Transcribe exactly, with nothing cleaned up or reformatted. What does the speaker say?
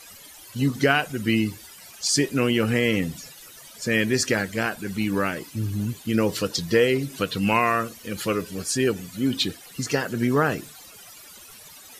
you got to be sitting on your hands saying this guy got to be right. Mm-hmm. You know, for today, for tomorrow, and for the foreseeable future, he's got to be right.